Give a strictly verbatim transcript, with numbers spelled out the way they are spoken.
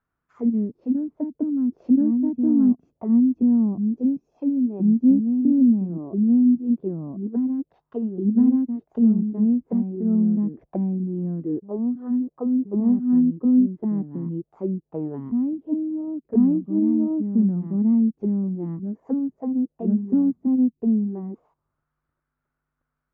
春、城里町誕生にじゅっしゅうねん記念事業、茨城県茨城県警察音楽隊による防犯コンサートについては、大変多くのご来場が予想されています。